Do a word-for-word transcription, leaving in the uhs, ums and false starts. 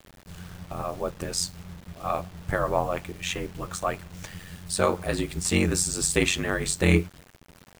uh, what this uh, parabolic shape looks like. So as you can see, this is a stationary state.